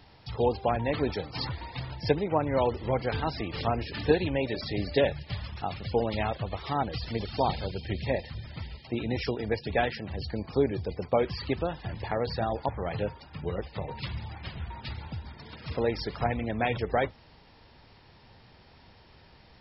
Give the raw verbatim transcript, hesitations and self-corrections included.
caused by negligence. seventy-one-year-old Roger Hussey plunged thirty metres to his death after falling out of a harness mid-flight over Phuket. The initial investigation has concluded that the boat skipper and parasail operator were at fault. Police are claiming a major break